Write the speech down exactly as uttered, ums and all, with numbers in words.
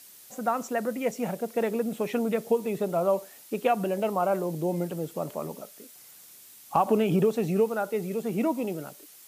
सदान celebrity ऐसी हरकत करे, अगले दिन सोशल मीडिया खोलते ही उसे अंदाजा हो कि क्या ब्लेंडर मारा, लोग दो मिनट में इसको अनफॉलो करते। आप उन्हें हीरो से जीरो बनाते, जीरो से हीरो क्यों नहीं बनाते?